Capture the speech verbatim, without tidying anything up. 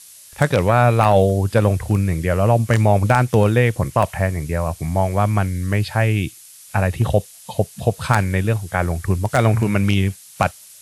ถ้าเกิดว่าเราจะลงทุนอย่างเดียวแล้วเราไปมองด้านตัวเลขผลตอบแทนอย่างเดียวอะผมมองว่ามันไม่ใช่อะไรที่ครบครบครบครันในเรื่องของการลงทุนเพราะการลงทุนมันมีปัจ